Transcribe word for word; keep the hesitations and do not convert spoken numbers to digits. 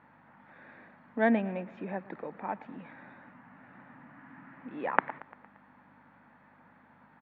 Running makes you have to go potty. Yeah.